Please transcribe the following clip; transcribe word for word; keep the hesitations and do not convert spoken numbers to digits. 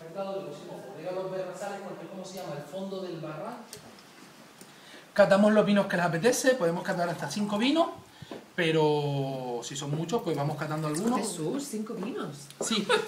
mercado del próximo bodega Los Berrazales, porque es como se llama el fondo del barranco. Catamos los vinos que les apetece, podemos catar hasta cinco vinos, pero si son muchos, pues vamos catando algunos. Jesús, cinco vinos. Sí,